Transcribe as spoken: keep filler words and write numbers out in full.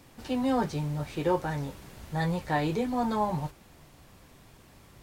明神の広場に何か入れ物を持って